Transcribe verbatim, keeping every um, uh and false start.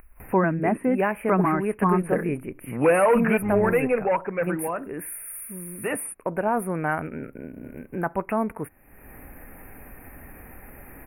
for a message ja from our sponsor. Well, good morning and welcome everyone. This od razu na, na początku